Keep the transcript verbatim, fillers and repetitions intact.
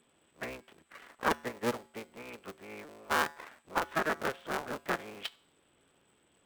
simplesmente atender um pedido de uma, uma celebração eucarística.